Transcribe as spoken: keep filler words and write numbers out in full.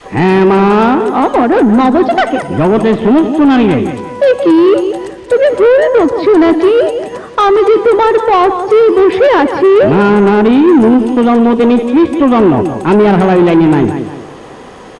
হ্যাঁ মা। আমার মা বলছো তাকে? জগতের সমস্ত নারীরাই। কি তুমি ভুল বকছো নাকি? আমি যে তোমার পাশে বসে আছি। না নারী, মনুষ্য জন্মতে নিকৃষ্ট জন্ম। আমি আর হালাই লাইনে নাই।